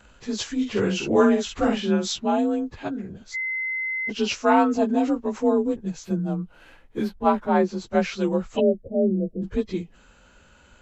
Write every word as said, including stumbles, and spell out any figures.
His features wore an expression of smiling tenderness, such as Franz had never before witnessed in them. His black eyes especially were full of kindness and pity.